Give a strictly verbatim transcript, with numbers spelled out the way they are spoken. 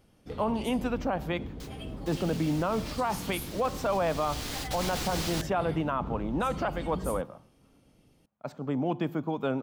On into the traffic, there's going to be no traffic whatsoever on that Tangenziale di Napoli. No traffic whatsoever. That's going to be more difficult than